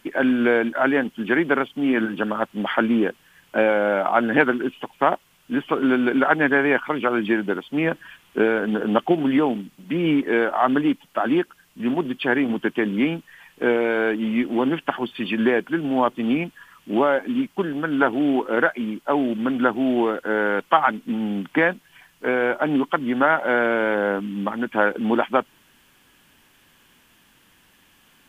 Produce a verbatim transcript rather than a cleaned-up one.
الإعلان في الجريدة الرسمية للجماعات المحلية عن هذا الاستقصاء. الإعلان هذا خرج على الجريدة الرسمية. نقوم اليوم بعملية التعليق لمدة شهرين متتاليين، ونفتح السجلات للمواطنين ولكل من له رأي أو من له طعن إن كان أن يقدم معناتها الملاحظات